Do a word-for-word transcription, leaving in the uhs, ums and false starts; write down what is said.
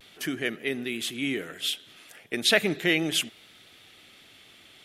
to him in these years. In Second Kings